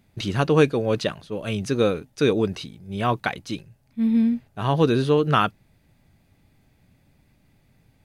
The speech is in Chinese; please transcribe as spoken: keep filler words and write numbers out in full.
题，他都会跟我讲说，哎、欸，你这个这个问题你要改进，嗯哼，然后或者是说哪